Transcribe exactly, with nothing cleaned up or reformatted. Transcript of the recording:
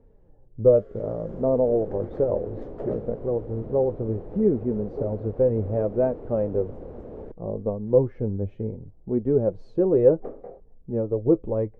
but uh, not all of our cells. In fact, relatively, relatively few human cells, if any, have that kind of, of uh, motion machine. We do have cilia, you know, the whip-like